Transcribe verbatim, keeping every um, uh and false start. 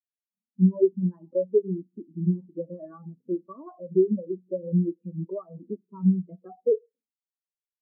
You know, we can like go home and eat dinner together around the table, and during the weekend we can go out and eat some better food.